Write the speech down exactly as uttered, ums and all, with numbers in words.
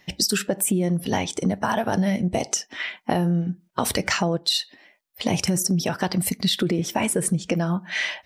Vielleicht bist du spazieren, vielleicht in der Badewanne, im Bett, ähm, auf der Couch. Vielleicht hörst du mich auch gerade im Fitnessstudio, ich weiß es nicht genau.